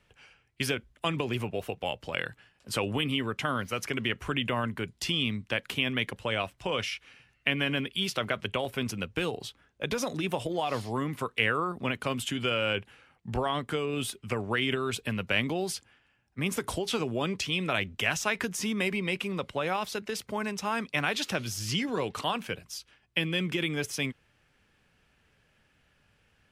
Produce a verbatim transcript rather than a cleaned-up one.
he's an unbelievable football player. And so when he returns, that's going to be a pretty darn good team that can make a playoff push. And then in the East, I've got the Dolphins and the Bills. That doesn't leave a whole lot of room for error when it comes to the Broncos, the Raiders, and the Bengals. It means the Colts are the one team that I guess I could see maybe making the playoffs at this point in time, and I just have zero confidence in them getting this thing.